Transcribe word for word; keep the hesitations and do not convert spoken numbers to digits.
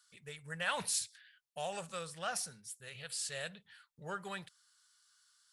they renounce all of those lessons. They have said, we're going to